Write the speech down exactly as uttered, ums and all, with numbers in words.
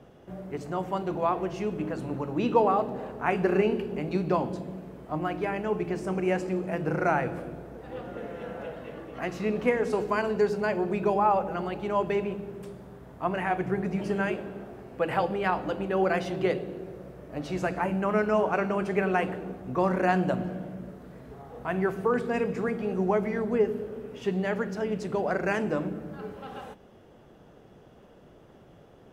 It's no fun to go out with you because when we go out, I drink and you don't. I'm like, yeah, I know, because somebody has to drive. And she didn't care, so finally there's a night where we go out and I'm like, you know what, baby, I'm gonna have a drink with you tonight, but help me out, let me know what I should get. And she's like, I no, no, no, I don't know what you're gonna like, go random. On your first night of drinking, whoever you're with should never tell you to go a random.